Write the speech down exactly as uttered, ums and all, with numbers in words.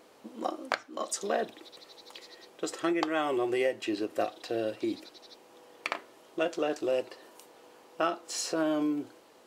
lots of lead just hanging around on the edges of that uh, heap. Lead, lead, lead. That's um,